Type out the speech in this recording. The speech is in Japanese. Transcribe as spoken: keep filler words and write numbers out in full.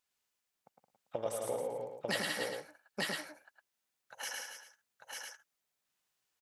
タバスコタバスコ